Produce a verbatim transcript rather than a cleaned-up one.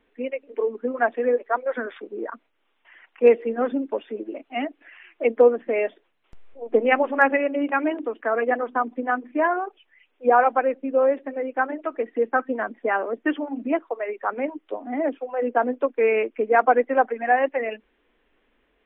tiene que introducir una serie de cambios en su vida, que si no es imposible, ¿eh? Entonces, teníamos una serie de medicamentos que ahora ya no están financiados y ahora ha aparecido este medicamento que sí está financiado. Este es un viejo medicamento, ¿eh? Es un medicamento que, que ya aparece la primera vez en el